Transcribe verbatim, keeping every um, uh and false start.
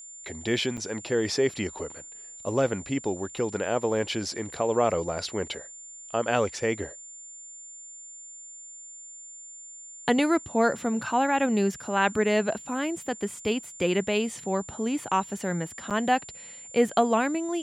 Conditions and carry safety equipment. Eleven people were killed in avalanches in Colorado last winter. I'm Alex Hager. A new report from Colorado News Collaborative finds that the state's database for police officer misconduct is alarmingly